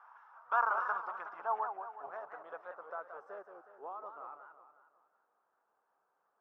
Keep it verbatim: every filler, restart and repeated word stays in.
برر ذمتك انت الاول وهات الملفات بتاع الفساد وانا ظهر